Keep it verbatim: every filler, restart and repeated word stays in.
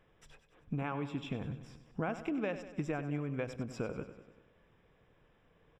Now is your chance. Rask Invest is our new investment service.